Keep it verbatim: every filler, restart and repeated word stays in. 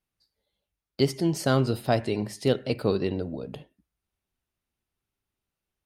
Distant sounds of fighting still echoed in the wood.